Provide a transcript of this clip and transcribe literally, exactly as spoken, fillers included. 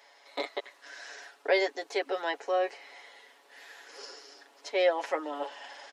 right at the tip of my plug. Tail from a